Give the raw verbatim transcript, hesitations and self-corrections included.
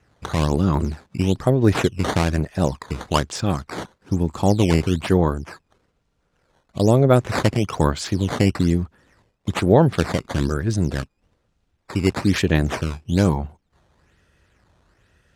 car alone, you will probably sit beside an elk with white socks, who will call the waiter George. Along about the second course, he will say to you, "It's warm for September, isn't it?" To which you should answer, "No."